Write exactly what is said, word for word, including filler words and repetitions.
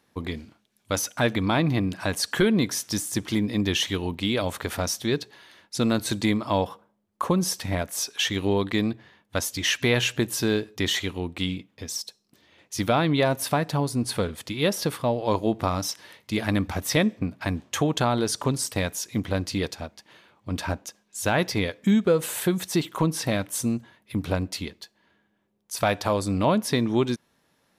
was allgemeinhin als Königsdisziplin in der Chirurgie aufgefasst wird, sondern zudem auch Kunstherzchirurgin, was die Speerspitze der Chirurgie ist. Sie war im Jahr zweitausendzwölf die erste Frau Europas, die einem Patienten ein totales Kunstherz implantiert hat und hat seither über fünfzig Kunstherzen implantiert. zweitausendneunzehn wurde